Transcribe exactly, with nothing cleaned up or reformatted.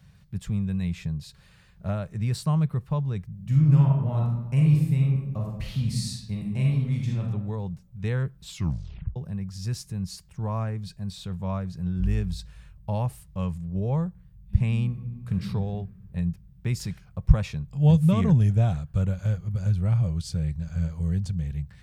between the nations. Uh, the Islamic Republic do not want anything of peace in any region of the world. Their survival and existence thrives and survives and lives off of war, pain, control, and basic oppression. Well, not only that, but uh, as Raha was saying uh, or intimating,